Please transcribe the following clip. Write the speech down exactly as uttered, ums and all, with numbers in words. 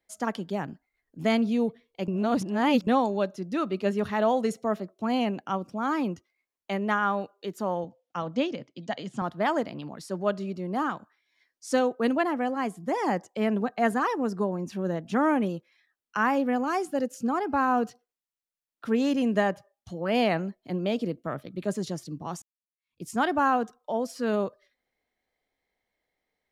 stuck again. Then you acknowledge, know what to do because you had all this perfect plan outlined, and now it's all outdated. It, it's not valid anymore. So what do you do now? So when, when I realized that, and w- as I was going through that journey, I realized that it's not about creating that plan and making it perfect because it's just impossible. It's not about also